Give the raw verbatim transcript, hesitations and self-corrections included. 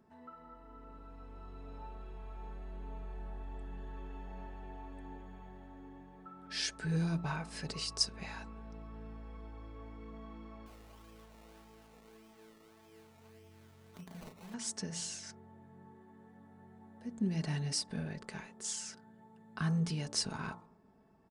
spürbar für dich zu werden. Erstes bitten wir deine Spirit Guides, an dir zu arbeiten.